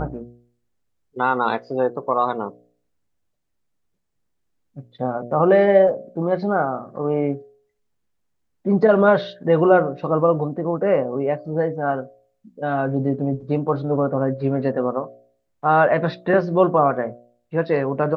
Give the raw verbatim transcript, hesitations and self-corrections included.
নাকি? না না, এক্সারসাইজ তো করা হয় না। আচ্ছা, তাহলে তুমি আছে না ওই তিন চার মাস রেগুলার সকালবেলা ঘুম থেকে উঠে ওই এক্সারসাইজ আর আহ, যদি তুমি জিম পছন্দ করো তাহলে জিমে যেতে পারো। আর একটা স্ট্রেস বল পাওয়া যায়, ঠিক আছে? ওটা